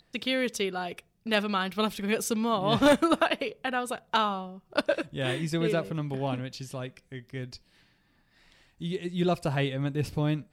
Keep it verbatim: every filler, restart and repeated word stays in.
security, like, never mind, we'll have to go get some more. Yeah. Like, and I was like, oh. Yeah, he's always really? Up for number one, which is like a good... You, you love to hate him at this point.